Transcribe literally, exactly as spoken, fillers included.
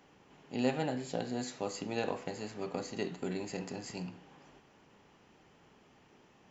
Eleven other charges for similar offences were considered during sentencing